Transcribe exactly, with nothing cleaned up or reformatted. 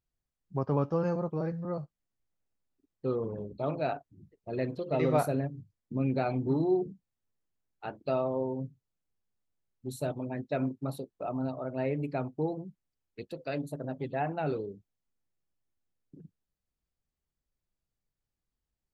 Botol-botolnya bro, keluarin bro. Tuh, tahu nggak? Kalian tuh Ini kalau Pak, misalnya mengganggu atau bisa mengancam masuk keamanan orang lain di kampung, itu kalian bisa kena pidana loh.